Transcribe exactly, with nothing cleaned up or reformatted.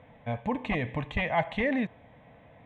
Por quê? Porque aquele